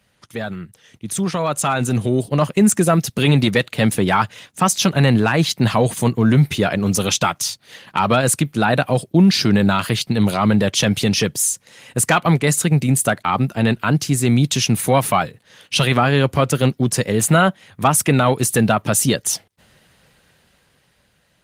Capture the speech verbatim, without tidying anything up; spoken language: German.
werden. Die Zuschauerzahlen sind hoch und auch insgesamt bringen die Wettkämpfe ja fast schon einen leichten Hauch von Olympia in unsere Stadt. Aber es gibt leider auch unschöne Nachrichten im Rahmen der Championships. Es gab am gestrigen Dienstagabend einen antisemitischen Vorfall. Charivari-Reporterin Ute Elsner, was genau ist denn da passiert?